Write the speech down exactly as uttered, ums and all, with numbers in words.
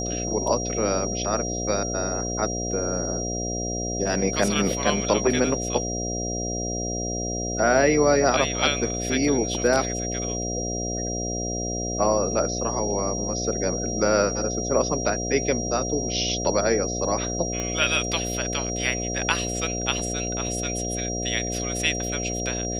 والقطر مش عارف حد يعني كان كان طالبين منه ايوه يعرف أيوة حد فيه وبتاع اه لا الصراحه هو ممثل جامد. السلسله اصلا بتاعت تيكن بتاعته مش طبيعيه الصراحه. لا لا تحفه تحفه يعني، ده احسن احسن احسن سلسله يعني ثلاثيه افلام شفتها.